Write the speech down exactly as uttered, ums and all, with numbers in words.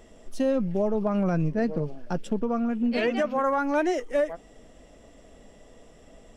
হচ্ছে বড় বাংলানি, তাই তো? আর ছোট বাংলানি? এই যে বড় বাংলানি, এই